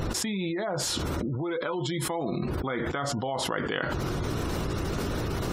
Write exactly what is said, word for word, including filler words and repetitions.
C E S with an L G phone. Like, that's boss right there.